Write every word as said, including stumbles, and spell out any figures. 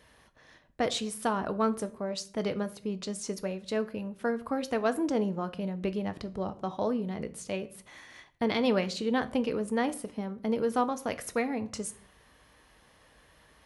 But she saw at once, of course, that it must be just his way of joking, for of course there wasn't any volcano big enough to blow up the whole United States. And anyway, she did not think it was nice of him, and it was almost like swearing to